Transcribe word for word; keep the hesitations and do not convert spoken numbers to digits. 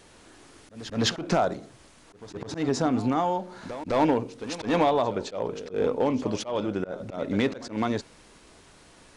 da ne škrtari. Poslanik je sam znao da ono što njemu Allah obećao, što je on podučavao ljude da, da imetak se manje